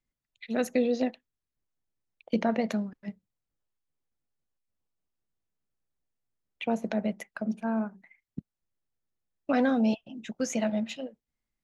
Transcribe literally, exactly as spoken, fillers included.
Tu vois ce que je veux dire? C'est pas bête en vrai. Tu vois, c'est pas bête. Comme ça. Ouais, non, mais du coup, c'est la même chose.